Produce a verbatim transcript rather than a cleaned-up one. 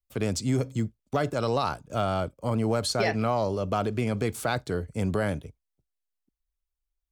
confidence. You you write that a lot uh, on your website yes. and all about it being a big factor in branding.